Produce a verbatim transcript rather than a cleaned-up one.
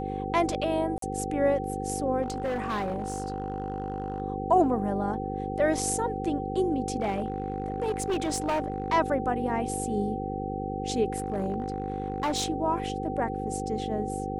and Anne's spirits soared to their highest. "Oh, Marilla, there is something in me today that makes me just love everybody I see," she exclaimed as she washed the breakfast dishes.